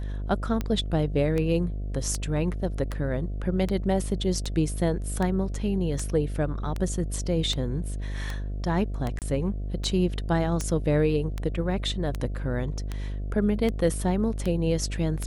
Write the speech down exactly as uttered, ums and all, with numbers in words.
accomplished by varying the strength of the current, permitted messages to be sent simultaneously from opposite stations. Diplexing, achieved by also varying the direction of the current, permitted the simultaneous transmission